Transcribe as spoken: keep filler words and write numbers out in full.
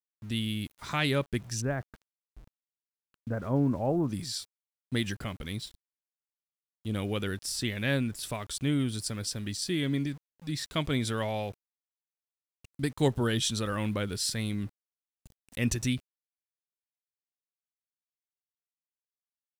the high up exec that own all of these major companies, you know, whether it's C N N, it's Fox News, it's M S N B C. I mean, th- these companies are all big corporations that are owned by the same entity.